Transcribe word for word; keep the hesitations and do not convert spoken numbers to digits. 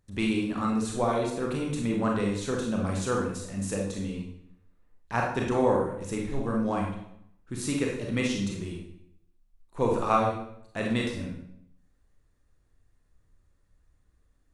Being on this wise, there came to me one day certain of my servants, and said to me, At the door is a pilgrim wight, who seeketh admission to thee. Quoth I, Admit him.